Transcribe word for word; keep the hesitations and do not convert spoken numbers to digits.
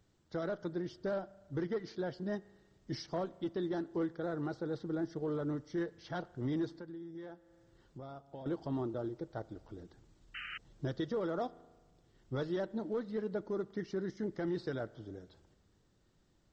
chora qidirishda birga ishlashni ishg'ol etilgan o'lkalar masalasi bilan shug'ullanuvchi Sharq ministrligiga va oliy qo'mondonlikka taklif qiladi. Natija o'laroq vaziyatni o'z yerida ko'rib tekshirish uchun komissiyalar tuziladi.